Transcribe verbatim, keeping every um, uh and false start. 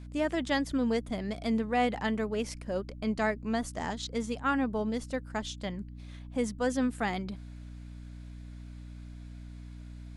The other gentleman with him, in the red under-waistcoat and dark mustache, is the Honorable Mister Crushton, his bosom friend.